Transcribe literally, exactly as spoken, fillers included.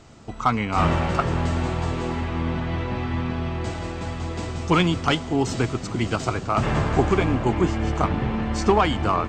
影があった。これに対抗すべく作り出された国連極秘機関ストワイダー